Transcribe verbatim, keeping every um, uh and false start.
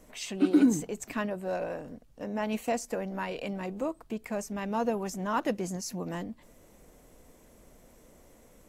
Actually, it's it's kind of a, a manifesto in my in my book, because my mother was not a businesswoman.